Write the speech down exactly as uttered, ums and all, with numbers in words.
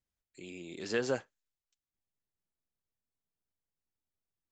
في ازازه.